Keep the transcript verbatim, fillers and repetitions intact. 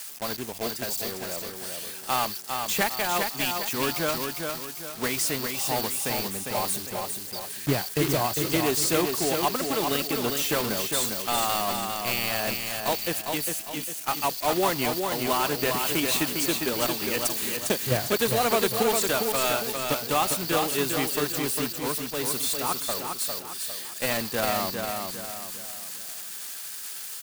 want to do the whole test day or whatever. Um, um, check out check the out Georgia, Georgia Racing, Racing Hall of Fame in Dawson. Yeah, it's yeah, awesome. It, it is so it is cool. So I'm going to put a link in the show notes. Um, and I'll, if, if, if, if, I'll, I'll warn you, a lot of dedication to Bill Elliott. Yeah. But there's a lot of other cool stuff. Uh, Dawsonville is referred to as the birthplace of stock cars. And um,